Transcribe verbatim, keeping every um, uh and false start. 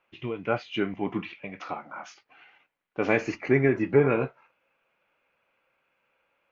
nicht nur in das Gym, wo du dich eingetragen hast. Das heißt, ich klingel die Bimmel